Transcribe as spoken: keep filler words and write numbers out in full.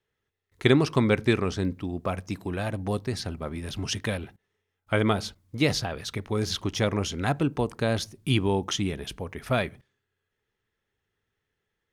Queremos convertirnos en tu particular bote salvavidas musical. Además, ya sabes que puedes escucharnos en Apple Podcast, iVoox y en Spotify.